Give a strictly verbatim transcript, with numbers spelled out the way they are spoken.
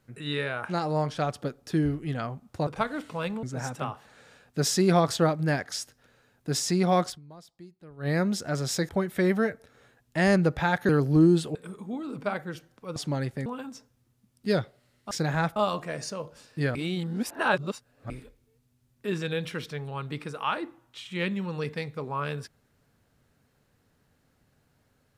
Yeah. Not long shots, but two, you know. Plus the Packers playing is tough. The Seahawks are up next. The Seahawks must beat the Rams as a six-point favorite, and the Packers lose. Who are the Packers? Are the money thing. Plans? Yeah. Six and a half. Oh, okay. So yeah, is an interesting one because I genuinely think the Lions